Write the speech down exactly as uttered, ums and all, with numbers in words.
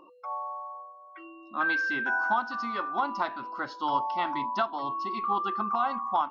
Let me see. The quantity of one type of crystal can be doubled to equal the combined quantity